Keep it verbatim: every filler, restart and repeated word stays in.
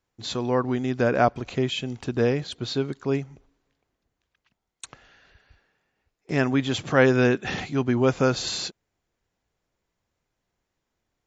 So, Lord, we need that application today specifically. And we just pray that you'll be with us